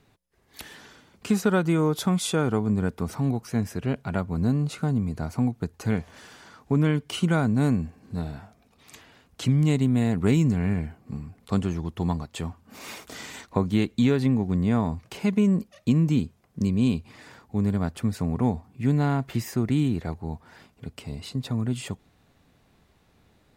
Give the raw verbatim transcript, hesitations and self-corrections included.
키스라디오 청취자 여러분들의 또 선곡 센스를 알아보는 시간입니다. 선곡 배틀. 오늘 키라는 네, 김예림의 레인을 음, 던져주고 도망갔죠. 거기에 이어진 곡은요. 케빈 인디 님이 오늘의 맞춤송으로 유나 빗소리라고 이렇게 신청을 해주셨고